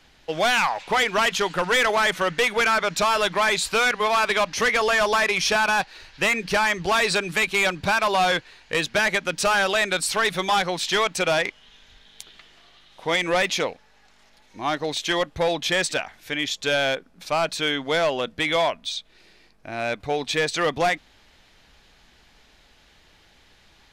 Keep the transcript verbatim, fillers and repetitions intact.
Wow, Queen Rachel careered away for a big win over Tyler Grace. Third, we've either got Trigger Lee or Lady Shutter. Then came Blazin' Vicky, and Panelo is back at the tail end. It's three for Michael Stewart today. Queen Rachel, Michael Stewart, Paul Chester finished uh, far too well at big odds. Uh, Paul Chester, a black